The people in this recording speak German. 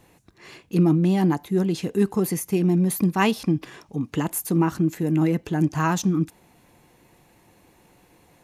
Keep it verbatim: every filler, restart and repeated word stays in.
Immer mehr natürliche Ökosysteme müssen weichen, um Platz zu machen für neue Plantagen und